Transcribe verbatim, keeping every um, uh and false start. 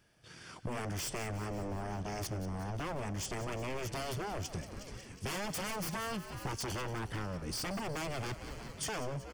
We understand why Memorial Day is Memorial Day. We understand why New Year's Day is New Year's Day. Valentine's Day, that's a Hallmark holiday. Somebody made it up too.